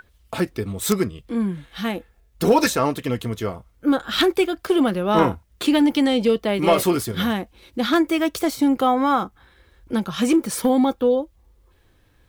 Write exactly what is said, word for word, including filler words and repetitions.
入ってもうすぐに、うんはい、どうでしたあの時の気持ちは。まあ、判定が来るまでは、うん、気が抜けない状態で、まあそうですよね、はい、で判定が来た瞬間はなんか初めて走馬灯